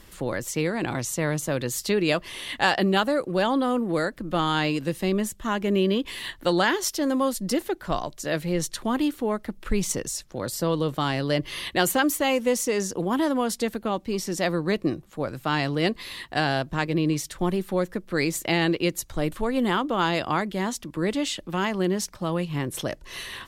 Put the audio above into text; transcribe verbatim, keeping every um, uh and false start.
For us here in our Sarasota studio. Uh, another well-known work by the famous Paganini, the last and the most difficult of his twenty-four caprices for solo violin. Now, some say this is one of the most difficult pieces ever written for the violin, uh, Paganini's twenty-fourth Caprice, and it's played for you now by our guest, British violinist Chloe Hanslip.